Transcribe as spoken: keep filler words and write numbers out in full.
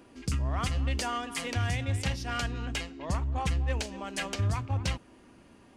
Rock the dance in any session. Rock up the woman and rock up the